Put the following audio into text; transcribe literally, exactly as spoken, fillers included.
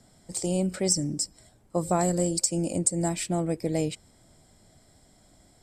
imprisoned for violating international regulations.